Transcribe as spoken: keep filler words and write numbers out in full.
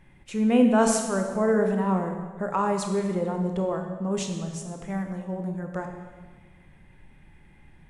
She remained thus for a quarter of an hour, her eyes riveted on the door, motionless and apparently holding her breath.